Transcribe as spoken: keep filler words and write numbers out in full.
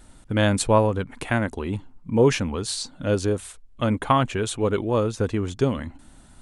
The man swallowed it mechanically, motionless, as if unconscious what it was that he was doing.